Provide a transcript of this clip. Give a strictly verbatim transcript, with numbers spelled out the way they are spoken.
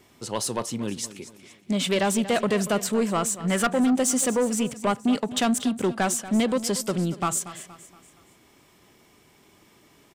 s hlasovacími lístky. Než vyrazíte odevzdat svůj hlas, nezapomeňte si sebou vzít platný občanský průkaz nebo cestovní pas.